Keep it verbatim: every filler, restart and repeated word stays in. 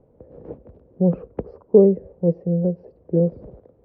мужской восемнадцать плюс